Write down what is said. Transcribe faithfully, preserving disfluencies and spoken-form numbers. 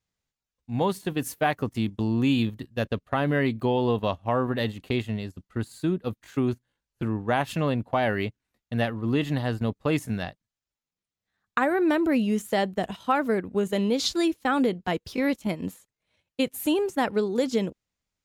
most of its faculty believed that the primary goal of a Harvard education is the pursuit of truth through rational inquiry, and that religion has no place in that. I remember you said that Harvard was initially founded by Puritans. It seems that religion